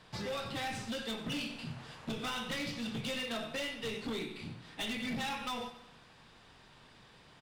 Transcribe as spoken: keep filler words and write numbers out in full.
Forecast is looking bleak. The foundation is beginning to bend and creak. And if you have no